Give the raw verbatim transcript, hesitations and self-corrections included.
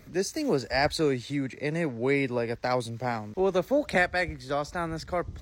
This thing was absolutely huge, and it weighed like a thousand pounds. But with a full catback exhaust on this car,